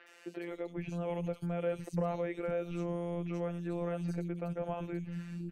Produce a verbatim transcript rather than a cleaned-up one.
Как обычно, на воротах Мерет справа играет Джо, Джованни Ди Лоренцо, капитан команды.